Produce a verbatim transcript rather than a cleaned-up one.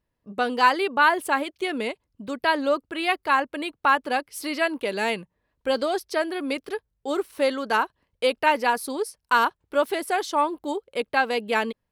बङ्गाली बाल साहित्यमे दूटा लोकप्रिय काल्पनिक पात्रक सृजन कयलनि, प्रदोष चन्द्र मित्र उर्फ फेलुदा, एकटा जासूस आ प्रोफेसर शौंकू, एकटा वैज्ञानिक।